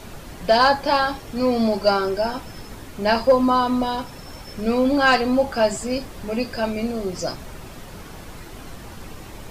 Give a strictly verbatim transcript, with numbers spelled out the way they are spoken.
data ni umuganga naho mama ni umwarimukazi muri kaminuza.